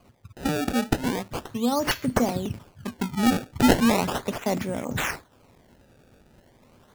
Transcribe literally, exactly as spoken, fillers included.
Throughout the day, at the Youth Mass Cathedral.